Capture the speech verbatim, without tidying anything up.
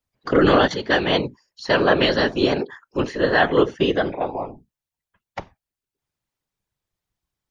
Cronològicament, sembla més adient considerar-lo fill d'en Ramon.